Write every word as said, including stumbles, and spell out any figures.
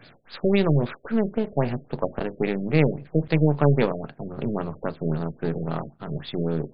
そういうのも含めて開発とかされてるんで、そういった業界では、あの、今のふたつのようなツールが、あの、主流